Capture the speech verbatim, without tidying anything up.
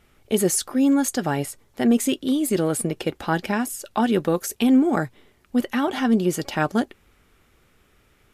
is a screenless device that makes it easy to listen to kid podcasts, audiobooks, and more without having to use a tablet